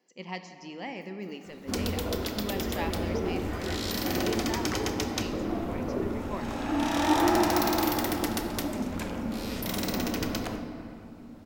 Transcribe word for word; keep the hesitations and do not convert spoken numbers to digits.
It had to delay the release of the data. U S travelers made more than seventy thousand bookings, according to the report.